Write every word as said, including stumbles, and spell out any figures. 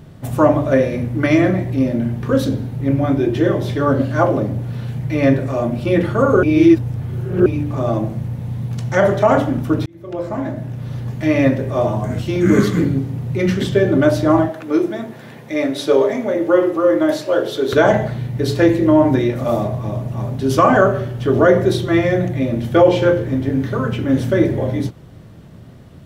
from a man in prison in one of the jails here in Abilene, and um, he had heard the um, advertisement for Tziva L'chaim, and um, he was in, interested in the Messianic movement, and so anyway, he wrote a very nice letter. So Zach is taking on the uh, uh, uh, desire to write this man and fellowship and to encourage him in his faith while he's